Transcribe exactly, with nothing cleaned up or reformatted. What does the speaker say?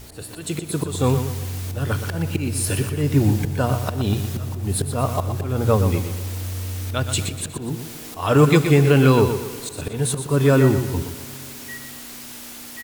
శస్త్రచికిత్స కోసం నా రక్తానికి సరిపడేది ఉంటుందా అని నాకు నిజంగా ఆందోళనగా ఉంది. నా చికిత్సకు ఆరోగ్య కేంద్రంలో సరైన సౌకర్యాలు